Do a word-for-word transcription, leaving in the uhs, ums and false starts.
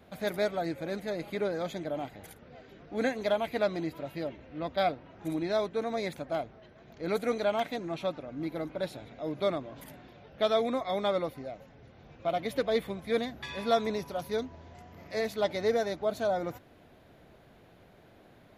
Hacer ver la diferencia de giro de dos engranajes. Un engranaje la administración, local, comunidad autónoma y estatal. El otro engranaje nosotros, microempresas, autónomos, cada uno a una velocidad. Para que este país funcione, es la administración es la que debe adecuarse a la velocidad.